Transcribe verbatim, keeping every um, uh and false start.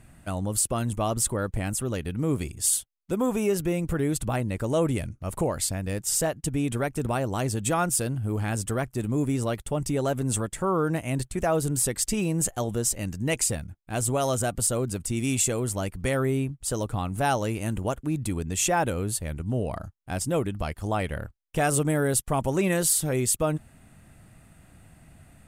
realm of SpongeBob SquarePants-related movies. The movie is being produced by Nickelodeon, of course, and it's set to be directed by Liza Johnson, who has directed movies like twenty eleven's Return and two thousand sixteen's Elvis and Nixon, as well as episodes of T V shows like Barry, Silicon Valley, and What We Do in the Shadows, and more, as noted by Collider. Kazimieris Prapolinas, a Sponge...